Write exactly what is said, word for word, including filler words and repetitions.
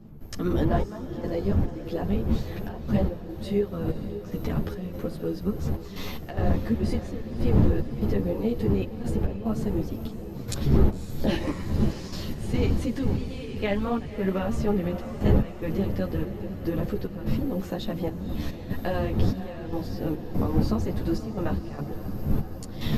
Neumann qui a d'ailleurs déclaré après l'aventure, euh, c'était après Crossbows Books, euh, que le succès du film de Peter Gurney tenait principalement à sa musique. C'est oublié également la collaboration du metteur en scène avec le directeur de, de la photographie, donc Sacha Vian, euh, qui, à mon, à mon sens, est tout aussi remarquable.